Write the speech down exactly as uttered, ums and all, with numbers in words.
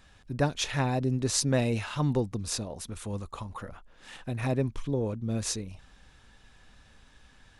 The Dutch had, in dismay, humbled themselves before the conqueror, and had implored mercy.